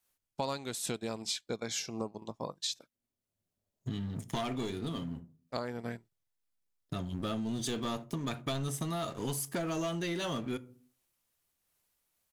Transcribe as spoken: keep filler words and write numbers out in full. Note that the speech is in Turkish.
falan gösteriyordu yanlışlıkla da şununla bununla falan işte. Hmm, Fargo'ydu değil mi? Aynen aynen. Tamam, ben bunu cebe attım. Bak ben de sana Oscar alan değil ama bir